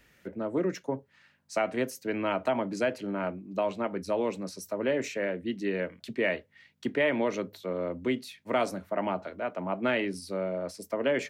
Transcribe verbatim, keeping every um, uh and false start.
на выручку. Соответственно, там обязательно должна быть заложена составляющая в виде кей пи ай. кей пи ай может быть в разных форматах. Да? Там одна из составляющих